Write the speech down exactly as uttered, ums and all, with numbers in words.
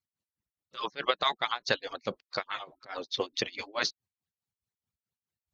तो फिर बताओ कहाँ चले, मतलब कहाँ का सोच रही हो बस।